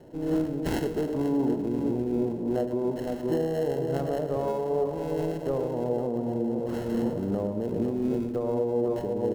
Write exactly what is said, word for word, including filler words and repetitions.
بگوییم نگفته همه را می‌دانیم نام عیسی که